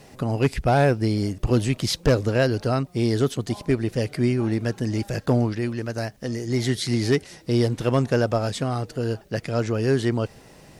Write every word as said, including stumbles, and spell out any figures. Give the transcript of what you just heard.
On récupère des produits qui se perdraient à l'automne et les autres sont équipés pour les faire cuire ou les mettre, les faire congeler ou les mettre à, les, les utiliser. Et il y a une très bonne collaboration entre la Carotte Joyeuse et moi.